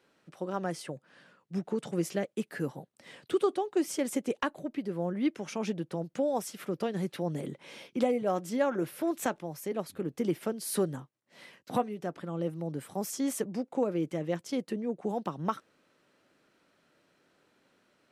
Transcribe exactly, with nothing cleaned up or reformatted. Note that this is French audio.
programmation. Boucaud trouvait cela écœurant. Tout autant que si elle s'était accroupie devant lui pour changer de tampon en sifflotant une ritournelle. Il allait leur dire le fond de sa pensée lorsque le téléphone sonna. Trois minutes après l'enlèvement de Francis, Boucaud avait été averti et tenu au courant par Marc.